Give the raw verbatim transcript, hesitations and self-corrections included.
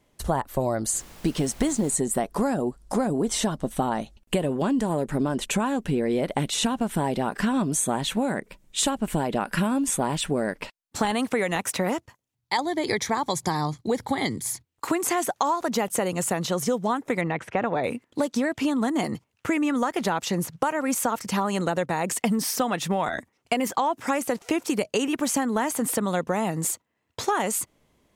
platforms, because businesses that grow grow with Shopify. Get a one dollar per month trial period at shopify.com slash work. Shopify.com slash work. Planning for your next trip? Elevate your travel style with Quince. Quince has all the jet-setting essentials you'll want for your next getaway, like European linen, premium luggage options, buttery soft Italian leather bags, and so much more. And is all priced at fifty to eighty percent less than similar brands. Plus,